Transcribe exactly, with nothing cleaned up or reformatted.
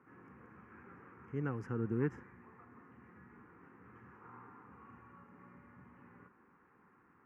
He knows how to do it.